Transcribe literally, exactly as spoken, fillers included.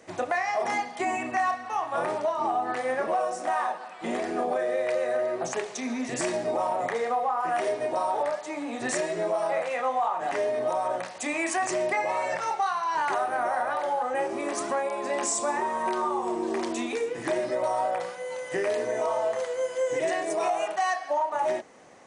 The man that came down for my water, and it was not in the well. I said, Jesus, give me water, give me water, give me water. Jesus, give me water, give me water, give me water. Jesus, give me water. I wanna let His praises swell. Jesus, give me water, give me water. Just gave that woman